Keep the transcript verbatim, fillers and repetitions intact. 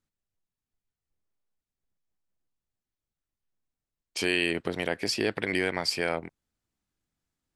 Sí, pues mira que sí he aprendido demasiado.